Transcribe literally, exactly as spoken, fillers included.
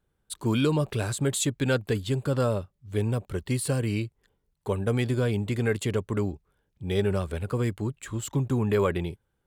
స్కూల్లో మా క్లాస్మేట్స్ చెప్పిన దెయ్యం కథ విన్న ప్రతిసారీ కొండ మీదుగా ఇంటికి నడిచేటప్పుడు నేను నా వెనుక వైపు చూస్కుంటూ ఉండేవాడిని.